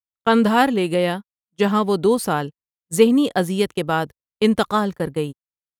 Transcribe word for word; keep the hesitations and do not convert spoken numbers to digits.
قندھار لے گیا جہاں وہ دو سال ذہنی اذیت کے بعد انتقال کر گئی۔